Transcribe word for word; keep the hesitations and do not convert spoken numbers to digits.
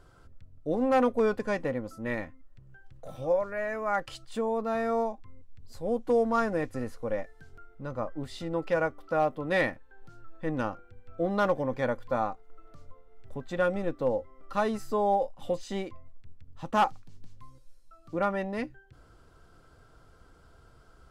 女の子用って書いてありますね。これは貴重だよ。相当前のやつです、これ。なんか、牛のキャラクターとね、変な女の子のキャラクター。こちら見ると、海藻、星、旗。裏面ね。